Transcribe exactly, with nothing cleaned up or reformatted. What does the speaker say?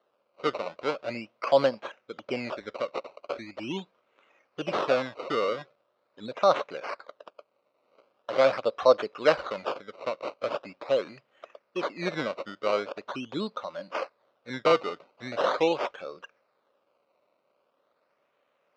For example, any comment that begins with the to do will be shown here in the task list. As I have a project reference to the S D K, it's easy enough to browse the to-do comments embedded in the source code.